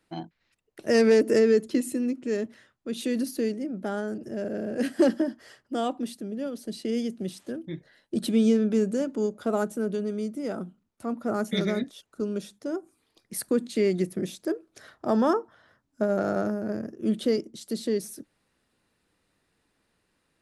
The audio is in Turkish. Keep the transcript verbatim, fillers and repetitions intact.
Ha. Evet, evet, kesinlikle. O şöyle söyleyeyim, ben eee, ne yapmıştım biliyor musun? Şeye gitmiştim. Hı iki bin yirmi birde bu karantina dönemiydi ya. Tam hı. karantinadan Hı. çıkılmıştı. İskoçya'ya gitmiştim. Ama eee, ülke işte şey